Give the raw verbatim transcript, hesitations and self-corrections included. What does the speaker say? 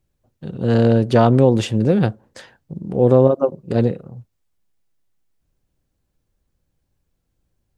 Ee, cami oldu şimdi değil mi? Oralarda yani